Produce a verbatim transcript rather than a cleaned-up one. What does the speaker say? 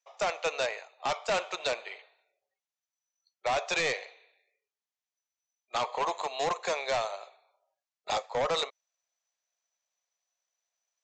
అత్త అంటుంది అత్త అంటుందండి, రాత్రే నా కొడుకు మూర్ఖంగా నా కోడలు